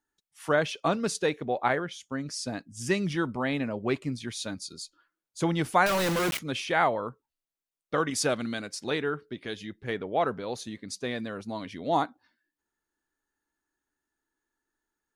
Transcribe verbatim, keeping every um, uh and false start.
fresh, unmistakable Irish Spring scent zings your brain and awakens your senses. So when you finally emerge from the shower thirty-seven minutes later, because you pay the water bill so you can stay in there as long as you want,